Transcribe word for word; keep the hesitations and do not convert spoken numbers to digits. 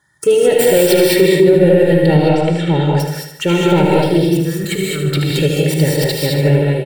Seeing that slaves were treated no better than dogs and hogs, John thought that he was too young to be taking steps to get away.